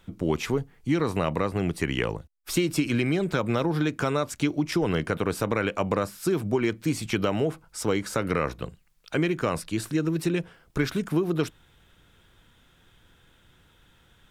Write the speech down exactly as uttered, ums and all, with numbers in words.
почвы и разнообразные материалы. Все эти элементы обнаружили канадские ученые, которые собрали образцы в более тысячи домов своих сограждан. Американские исследователи пришли к выводу, что